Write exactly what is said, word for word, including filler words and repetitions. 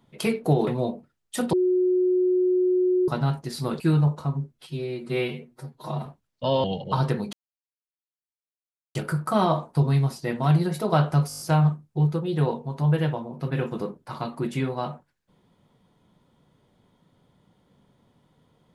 結構、もう、ちょっとかなって、その、野球の関係で、とか、ああ、あ、でも逆かと思いますね。周りの人がたくさんオートミールを求めれば求めるほど高く需要が